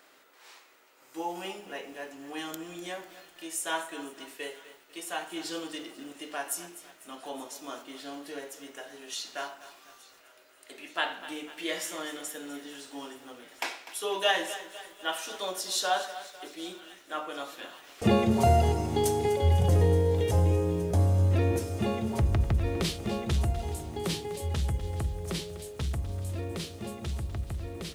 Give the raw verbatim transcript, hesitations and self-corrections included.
boring, like nous avons dit moins ennuyant que ça que nous avons fait, que ça que Jean nous était parti dans le commencement, que Jean nous était activé de chita. Et puis pas de pièces dans scène, nous juste go livre. So guys, nous shoot un petit shot et puis nous apprenons à faire.